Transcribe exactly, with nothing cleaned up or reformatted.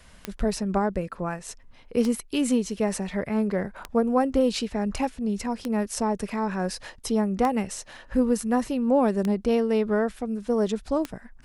the person Barbaik was. It is easy to guess at her anger when one day she found Tiffany talking outside the cowhouse to young Dennis, who was nothing more than a day laborer from the village of Plover.